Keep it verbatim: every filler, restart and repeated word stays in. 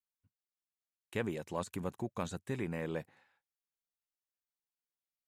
Kävijät laskivat kukkansa telineelle.